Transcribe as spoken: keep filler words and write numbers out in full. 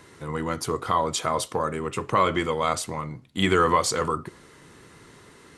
and we went to a college house party, which will probably be the last one either of us ever